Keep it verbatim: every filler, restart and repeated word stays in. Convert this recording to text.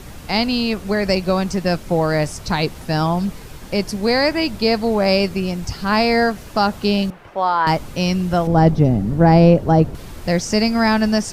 any where they go into the forest type film, it's where they give away the entire fucking plot in the legend, right? Like, they're sitting around in this